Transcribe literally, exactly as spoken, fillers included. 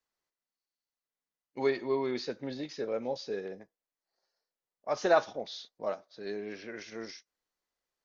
Oui, oui, oui, cette musique, c'est vraiment, c'est, ah, c'est la France. Voilà. C'est, je, je,